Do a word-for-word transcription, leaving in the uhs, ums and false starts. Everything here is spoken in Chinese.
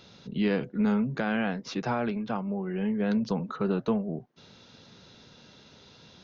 也能感染其他灵长目人猿总科的动物。